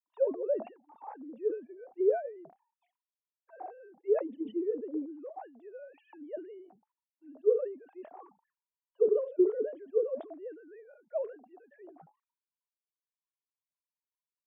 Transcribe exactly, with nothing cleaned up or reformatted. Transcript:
就对汉军是第二连续几月的一个汉军十年里做到一个非常做不到出事但是做到中间的这个高等级的可以吗？